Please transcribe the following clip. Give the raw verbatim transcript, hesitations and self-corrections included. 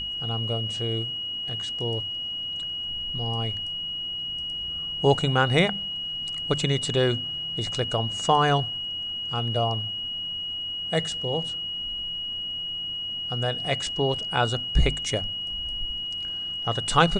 and I'm going to export my walking man here. What you need to do is click on File and on Export, and then export as a picture. Now the type of